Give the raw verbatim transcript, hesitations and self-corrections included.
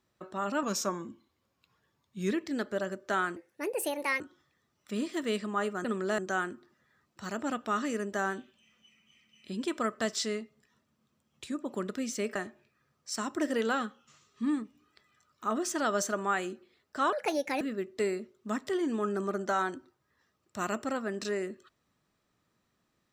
பரவசம் இருட்டின பிறகுத்தான் வந்து சேர்ந்தான். வேக வேகமாய் வந்து தான் பரபரப்பாக இருந்தான். எங்கே புறப்பட்டாச்சு? டியூப்பை கொண்டு போய் சேர்க்க. சாப்பிடுகிறீங்களா? ம். அவசர அவசரமாய் கால் கையை கழுவி விட்டு வட்டலின் முன் நிமிர்ந்தான். பரபரவென்று